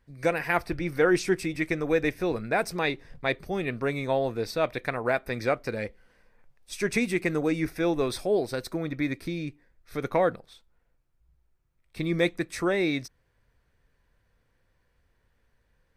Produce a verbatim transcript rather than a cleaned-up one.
going to have to be very strategic in the way they fill them. That's my, my point in bringing all of this up to kind of wrap things up today. Strategic in the way you fill those holes. That's going to be the key for the Cardinals. Can you make the trades